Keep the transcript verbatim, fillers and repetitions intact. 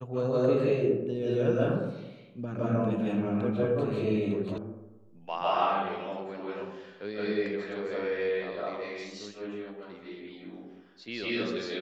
juego que de verdad va a romper, va a romper porque, porque Vale, no, bueno, bueno. Eh, creo que fue Audit Exodus, Journey de Wii U. Sí, donde se ve